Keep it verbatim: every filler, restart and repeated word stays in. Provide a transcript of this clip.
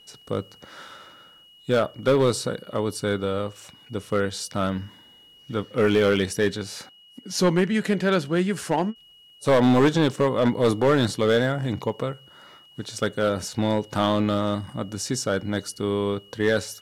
But yeah, that was, I would say, the the first time, the early, early stages. So maybe you can tell us where you're from? So I'm originally from, I was born in Slovenia, in Koper, which is like a small town uh, at the seaside next to Trieste.